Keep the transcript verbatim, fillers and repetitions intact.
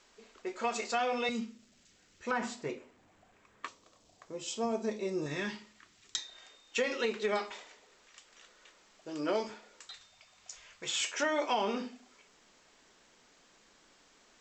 because it's only plastic. We slide that in there, gently do up the knob, we screw on